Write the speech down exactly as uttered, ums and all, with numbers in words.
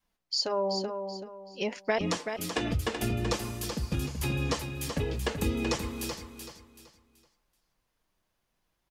So, so if Brett, if Brett,